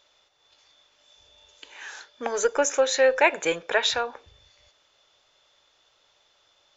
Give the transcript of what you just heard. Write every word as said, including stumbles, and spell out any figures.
музыку слушаю, как день прошел.